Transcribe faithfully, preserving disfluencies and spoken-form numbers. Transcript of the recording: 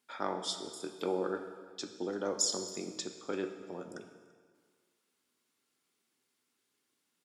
house with the door to blurt out something, to put it bluntly.